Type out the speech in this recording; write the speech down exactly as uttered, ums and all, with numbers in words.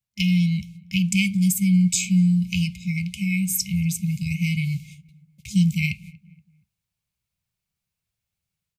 And I did listen to a podcast, and I'm just going to go ahead and plug that